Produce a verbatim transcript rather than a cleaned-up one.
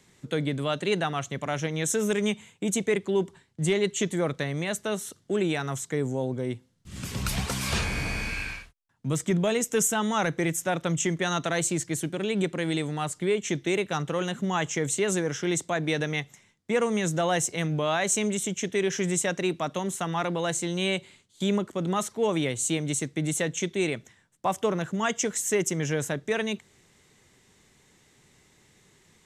В итоге два-три, домашнее поражение Сызрани, и теперь клуб делит четвертое место с Ульяновской «Волгой». Баскетболисты Самары перед стартом чемпионата Российской суперлиги провели в Москве четыре контрольных матча. Все завершились победами. Первыми сдалась эм бэ а семьдесят четыре шестьдесят три, потом Самара была сильнее Химок Подмосковья семьдесят пятьдесят четыре. В повторных матчах с этими же соперниками